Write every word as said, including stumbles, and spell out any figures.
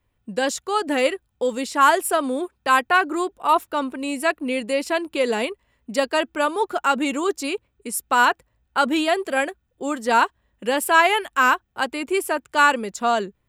दशको धरि ओ विशाल समूह Tata group of कंपनीजक निर्देशन कयलनि जकर प्रमुख अभिरुचि इस्पात, अभियन्त्रण, ऊर्जा, रसायन आ अतिथि सत्कार मे छल।